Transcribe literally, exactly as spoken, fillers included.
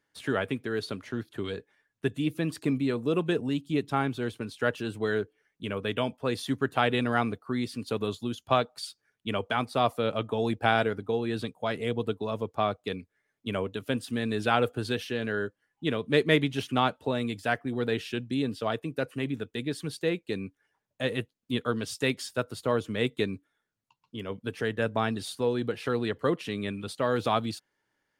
It's true. I think there is some truth to it. The defense can be a little bit leaky at times. There's been stretches where, you know, they don't play super tight in around the crease. And so those loose pucks, you know, bounce off a, a goalie pad, or the goalie isn't quite able to glove a puck, and, you know, a defenseman is out of position, or, you know, may, maybe just not playing exactly where they should be. And so I think that's maybe the biggest mistake and it or mistakes that the Stars make. And, you know, the trade deadline is slowly but surely approaching, and the Stars obviously